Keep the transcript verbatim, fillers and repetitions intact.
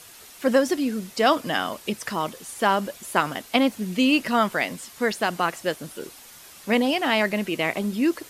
For those of you who don't know, it's called Sub Summit, and it's the conference for sub box businesses. Renee and I are going to be there, and you could